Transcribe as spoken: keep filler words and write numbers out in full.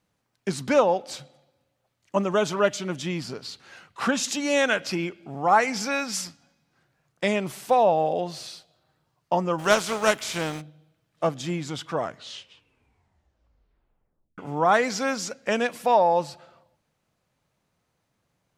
is built on the resurrection of Jesus. Christianity rises and falls on the resurrection of Jesus Christ. It rises and it falls